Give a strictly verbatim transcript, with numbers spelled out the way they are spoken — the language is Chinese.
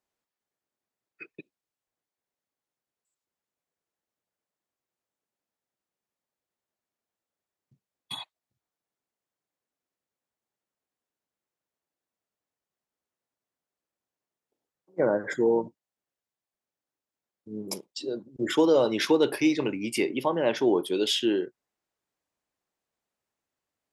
相对来说，嗯，这你说的你说的可以这么理解。一方面来说，我觉得是